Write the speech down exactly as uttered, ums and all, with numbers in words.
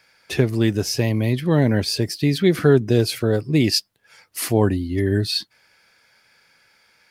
relatively the same age. We're in our sixties. We've heard this for at least forty years.